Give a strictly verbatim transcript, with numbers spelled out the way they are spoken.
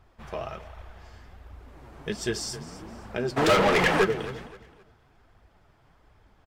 five. It's just, I just don't want to get rid of it.